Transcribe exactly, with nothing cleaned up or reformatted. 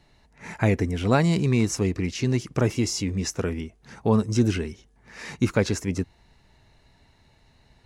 А это нежелание имеет своей причиной профессию мистера Ви. Он диджей. И в качестве диджея